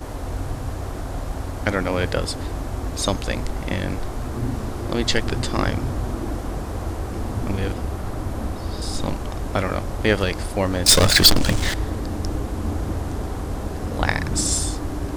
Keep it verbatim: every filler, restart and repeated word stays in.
I don't know what it does. Something. And let me check the time. And we have some, I don't know. We have like four minutes left or something. Glass.